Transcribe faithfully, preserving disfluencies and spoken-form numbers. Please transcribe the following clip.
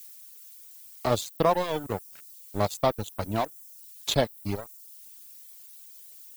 Es troba a Europa: l'estat espanyol, Txèquia.